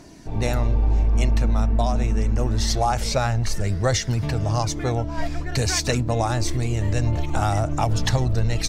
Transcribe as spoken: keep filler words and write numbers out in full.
down into my body. They noticed life signs. They rushed me to the hospital to stabilize me, and then uh, I was told the next